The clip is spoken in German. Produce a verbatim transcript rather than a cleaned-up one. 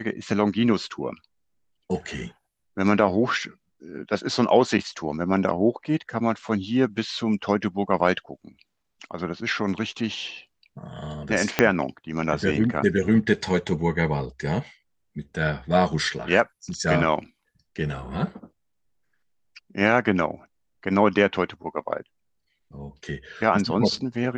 ist der Longinus-Turm. Okay. Wenn man da hoch, das ist so ein Aussichtsturm. Wenn man da hochgeht, kann man von hier bis zum Teutoburger Wald gucken. Also das ist schon richtig ah, eine Entfernung, die man da sehen berühmte, kann. Der berühmte Teutoburger Wald, ja? Mit der Varusschlacht. Ja, ja, genau. Genau, ja? Ja, genau. Genau der Teutoburger Wald. Okay. Ja, ansonsten wäre